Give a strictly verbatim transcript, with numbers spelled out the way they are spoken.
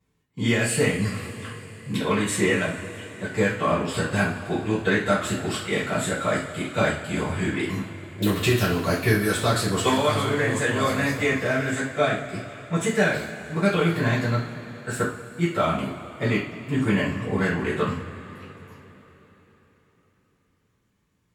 jäsen oli siellä ja kertoi alussa, että hän jutteli taksikuskien kanssa ja kaikki, kaikki on hyvin. No sittenhän on kaikki hyvin, jos taksikuskien no, kanssa on yleensä joo, ne tietää yleensä kaikki. Mutta sitä, mä katsoin yhtenä entänä tästä Itaani, eli nykyinen Urheiluliiton